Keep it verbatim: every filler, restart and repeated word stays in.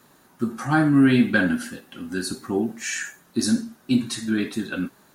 The primary benefit of this approach is an integrated and